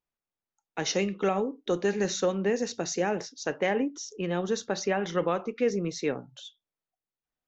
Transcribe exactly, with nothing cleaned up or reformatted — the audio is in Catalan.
Això inclou totes les sondes espacials, satèl·lits i naus espacials robòtiques i missions.